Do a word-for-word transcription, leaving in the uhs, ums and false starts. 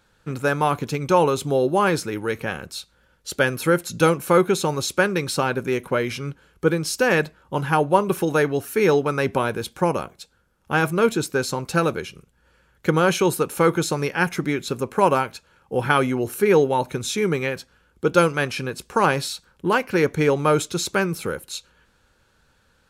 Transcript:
their marketing dollars more wisely, Rick adds. Spendthrifts don't focus on the spending side of the equation, but instead on how wonderful they will feel when they buy this product. I have noticed this on television. Commercials that focus on the attributes of the product, or how you will feel while consuming it, but don't mention its price, likely appeal most to spendthrifts.